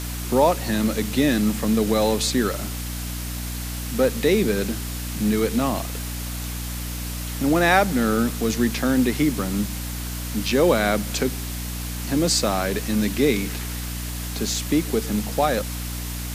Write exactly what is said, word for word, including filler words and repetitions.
brought him again from the well of Sirah. But David knew it not. And when Abner was returned to Hebron, Joab took him aside in the gate to speak with him quietly.